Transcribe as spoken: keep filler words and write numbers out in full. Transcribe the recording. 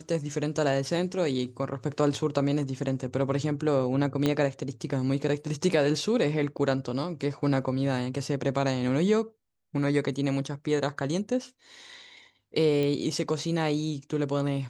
este es diferente a la del centro y con respecto al sur también es diferente. Pero, por ejemplo, una comida característica, muy característica del sur es el curanto, ¿no? Que es una comida eh, que se prepara en un hoyo, un hoyo que tiene muchas piedras calientes eh, y se cocina ahí, tú le pones